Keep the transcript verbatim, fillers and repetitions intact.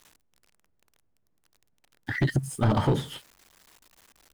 Sağ ol.